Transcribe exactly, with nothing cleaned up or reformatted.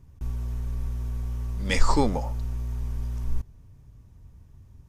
Mejumo.